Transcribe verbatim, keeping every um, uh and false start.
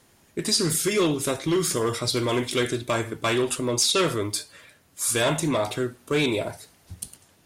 It is revealed that Luthor has been manipulated by, the, by Ultraman's servant, the antimatter Brainiac.